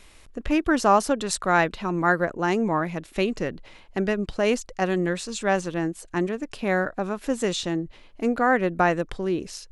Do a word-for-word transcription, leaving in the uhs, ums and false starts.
The papers also described how Margaret Langmore had fainted and been placed at a nurse's residence under the care of a physician and guarded by the police.